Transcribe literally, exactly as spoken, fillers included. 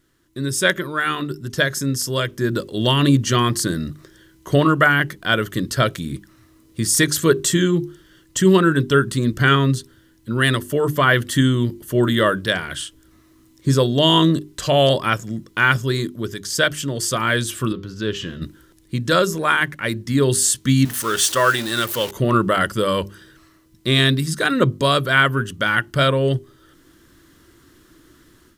In the second round, the Texans selected Lonnie Johnson, cornerback out of Kentucky. He's six foot two, two hundred thirteen pounds, and ran a four five two forty-yard dash. He's a long, tall athlete with exceptional size for the position. He does lack ideal speed for a starting N F L cornerback, though, and he's got an above-average back pedal.